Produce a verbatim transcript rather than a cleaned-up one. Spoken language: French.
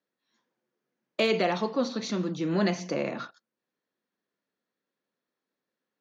Aide à la reconstruction du monastère.